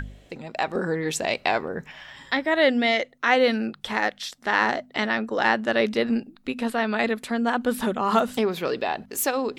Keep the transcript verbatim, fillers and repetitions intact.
thing I've ever heard her say, ever. I gotta admit, I didn't catch that, and I'm glad that I didn't, because I might have turned the episode off. It was really bad. So